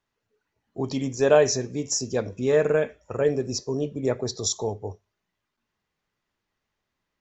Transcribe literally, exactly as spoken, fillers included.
Utilizzerà i servizi che A D P R rende disponibili a questo scopo.